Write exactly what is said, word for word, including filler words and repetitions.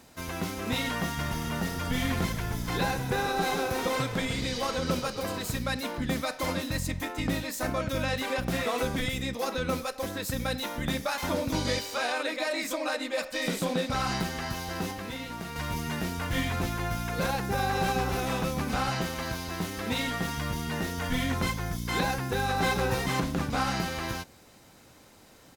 Dans le pays des droits de l'homme, va-t-on se laisser manipuler? Va-t-on les laisser piétiner les symboles de la liberté? Dans le pays des droits de l'homme, va-t-on se laisser manipuler? Battons nous mes frères, légalisons la liberté. Ce sont des manipulateurs, manipulateurs.